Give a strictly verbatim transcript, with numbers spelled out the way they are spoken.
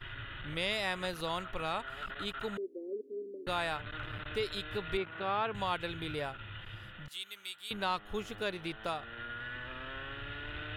में अमेज़ान परा इक मोबाइल फोन मंगाया ते इक बेकार माडल मिलेआ जिन मिगी नाखुश करी दित्ता।